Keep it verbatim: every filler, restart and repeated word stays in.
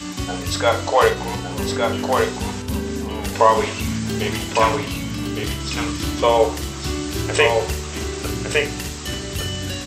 It's got quite a group. It's got quite a group. Probably, maybe, probably, maybe ten. So, I think, I think.